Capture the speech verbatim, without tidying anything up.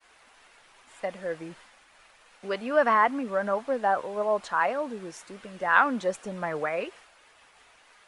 said Hervey. Would you have had me run over that little child who was stooping down just in my way?